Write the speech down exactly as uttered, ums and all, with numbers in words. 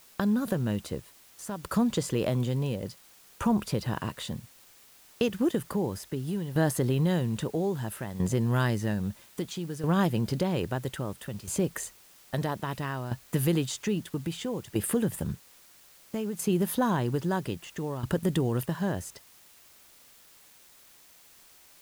Another motive, subconsciously engineered, prompted her action. It would, of course, be universally known to all her friends in Rhizome that she was arriving today by the twelve twenty-six, and at that hour the village street would be sure to be full of them. They would see the fly with luggage draw up at the door of the Hurst.